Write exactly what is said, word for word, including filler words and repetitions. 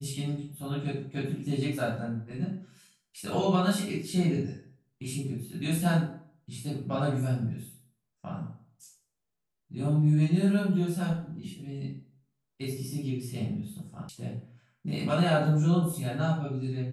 İlişkinin sonu kötü, kötü bitecek zaten dedim. İşte o bana şey, şey dedi. İşin kötüsü. Diyor sen işte bana güvenmiyorsun falan. Diyorum güveniyorum, diyor sen işte beni eskisi gibi sevmiyorsun falan. İşte ne, bana yardımcı olur musun yani, ne yapabilirim?